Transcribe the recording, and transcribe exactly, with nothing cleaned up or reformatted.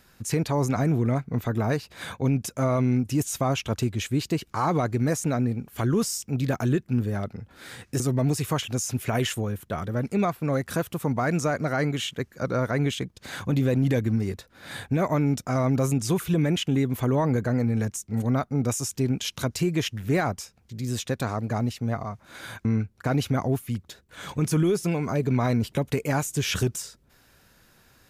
zehntausend Einwohner im Vergleich. Und ähm, die ist zwar strategisch wichtig, aber gemessen an den Verlusten, die da erlitten werden, ist, also man muss sich vorstellen, das ist ein Fleischwolf da. Da werden immer neue Kräfte von beiden Seiten reingeschickt, äh, reingeschickt und die werden niedergemäht. Ne? Und ähm, da sind so viele Menschenleben verloren gegangen in den letzten Monaten, dass es den strategischen Wert, die diese Städte haben, gar nicht mehr, ähm, gar nicht mehr aufwiegt. Und zur Lösung im Allgemeinen, ich glaube, der erste Schritt